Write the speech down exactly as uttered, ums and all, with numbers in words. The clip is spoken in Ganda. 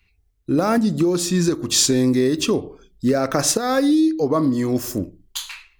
Langi gy'osiize ku kisenge ekyo ya kasaayi oba mmyufu?